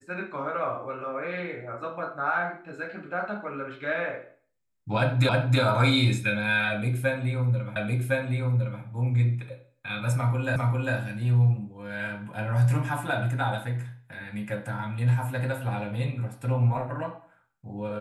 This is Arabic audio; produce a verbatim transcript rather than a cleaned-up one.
استاد القاهرة ولا ايه؟ هظبط معاك التذاكر بتاعتك ولا مش جاي؟ ودي ودي يا ريس، ده انا بيج فان ليهم، ده انا بحب بيج فان ليهم، ده انا بحبهم جدا. انا بسمع كل بسمع كل اغانيهم، وانا رحت لهم حفله قبل كده على فكره. يعني كانت عاملين حفله كده في العالمين، رحت لهم مره